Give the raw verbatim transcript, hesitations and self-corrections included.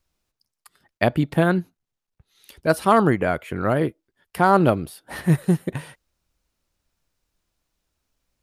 EpiPen? That's harm reduction, right? Condoms.